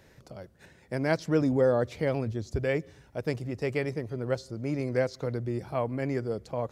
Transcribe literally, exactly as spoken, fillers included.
type. And that's really where our challenge is today. I think if you take anything from the rest of the meeting, that's going to be how many of the talks